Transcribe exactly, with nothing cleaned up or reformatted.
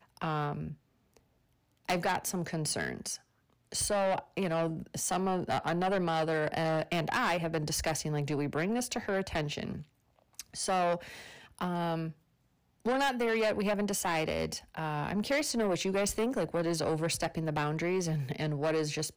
um, I've got some concerns. So, you know, some of another mother uh, and I have been discussing, like, do we bring this to her attention? So, um, we're not there yet. We haven't decided. Uh, I'm curious to know what you guys think. Like, what is overstepping the boundaries and, and what is just